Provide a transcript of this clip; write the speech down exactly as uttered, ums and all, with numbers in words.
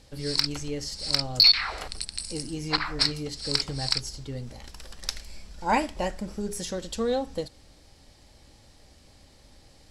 of your easiest, uh, is easy, your easiest go-to methods to doing that. Alright, that concludes the short tutorial. Thanks.